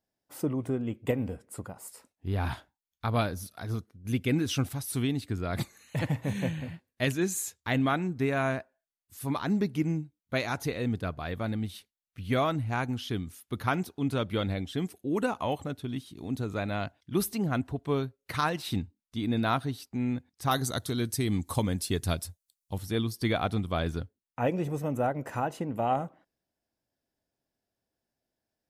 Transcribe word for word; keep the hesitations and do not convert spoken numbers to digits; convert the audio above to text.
absolute Legende zu Gast. Ja, aber also Legende ist schon fast zu wenig gesagt. Es ist ein Mann, der vom Anbeginn bei R T L mit dabei war, nämlich Björn Hergen-Schimpf, bekannt unter Björn Hergen-Schimpf oder auch natürlich unter seiner lustigen Handpuppe Karlchen, die in den Nachrichten tagesaktuelle Themen kommentiert hat, auf sehr lustige Art und Weise. Eigentlich muss man sagen, Karlchen war